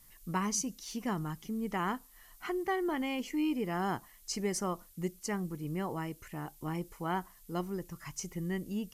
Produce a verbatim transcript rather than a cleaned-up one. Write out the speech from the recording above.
맛이 기가 막힙니다. 한 달 만에 휴일이라 집에서 늦장 부리며 와이프라, 와이프와 러브레터 같이 듣는 이